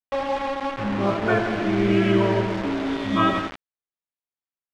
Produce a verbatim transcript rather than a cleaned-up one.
Ma per Dio, ma